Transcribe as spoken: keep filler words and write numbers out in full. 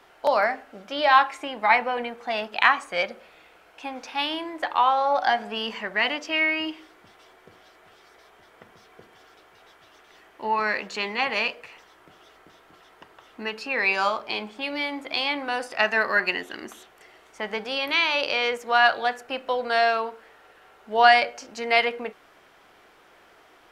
or deoxyribonucleic acid, contains all of the hereditary or genetic material in humans and most other organisms. So the D N A is what lets people know what genetic material